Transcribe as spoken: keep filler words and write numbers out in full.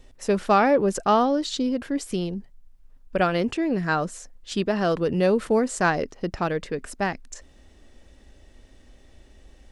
So far it was all as she had foreseen, but on entering the house she beheld what no foresight had taught her to expect.